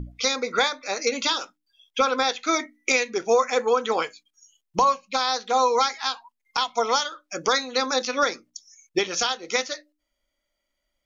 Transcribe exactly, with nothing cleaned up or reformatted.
can be grabbed at any time. So the match could end before everyone joins. Both guys go right out, out for the ladder and bring them into the ring. They decide against it.